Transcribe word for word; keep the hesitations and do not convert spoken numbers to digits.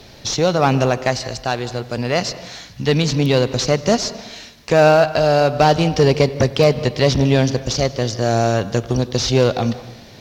davant de la Caixa d'Estalvis del Penedès de mig milió de pessetes, que va dintre d'aquest paquet de tres milions de pessetes de connectació amb